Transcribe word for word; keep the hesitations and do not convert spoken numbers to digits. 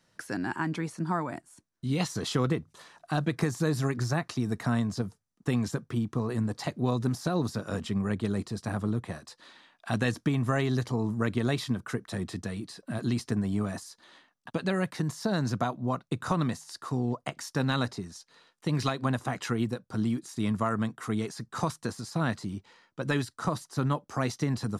and Andreessen Horowitz? Yes, I sure did. Uh, because those are exactly the kinds of things that people in the tech world themselves are urging regulators to have a look at. Uh, there's been very little regulation of crypto to date, at least in the U S. But there are concerns about what economists call externalities. Things like when a factory that pollutes the environment creates a cost to society, but those costs are not priced into the